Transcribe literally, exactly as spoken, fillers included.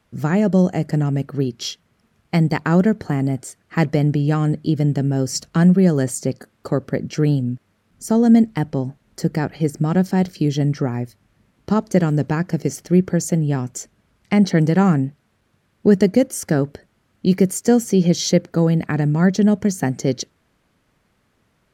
viable economic reach, and the outer planets had been beyond even the most unrealistic corporate dream. Solomon Eppel took out his modified fusion drive, popped it on the back of his three-person yacht, and turned it on. With a good scope, you could still see his ship going at a marginal percentage